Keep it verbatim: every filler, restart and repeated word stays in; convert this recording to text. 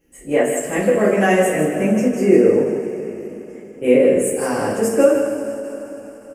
Yes, time to organize, and the thing to do is uh, just go